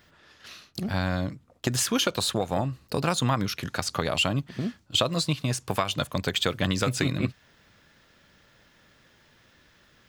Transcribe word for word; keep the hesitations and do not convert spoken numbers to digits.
Kiedy słyszę to słowo, to od razu mam już kilka skojarzeń. Żadno z nich nie jest poważne w kontekście organizacyjnym.